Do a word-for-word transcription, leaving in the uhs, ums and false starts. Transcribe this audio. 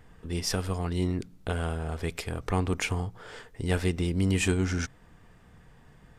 des serveurs en ligne euh, avec euh, plein d'autres gens. Il y avait des mini-jeux. Je...